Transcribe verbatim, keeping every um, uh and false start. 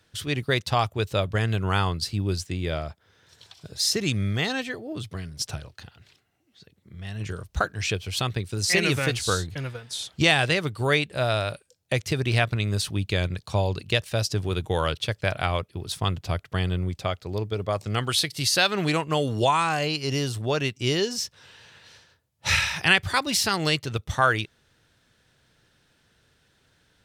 So we had a great talk with uh, Brandon Rounds. He was the uh, city manager. What was Brandon's title, Con? He was like manager of partnerships or something for the city and of events, Fitchburg. And events. Yeah, they have a great uh, activity happening this weekend called Get Festive with Agora. Check that out. It was fun to talk to Brandon. We talked a little bit about the number sixty-seven. We don't know why it is what it is. And I probably sound late to the party.